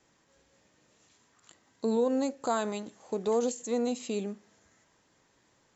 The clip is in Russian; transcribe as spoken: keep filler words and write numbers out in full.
лунный камень художественный фильм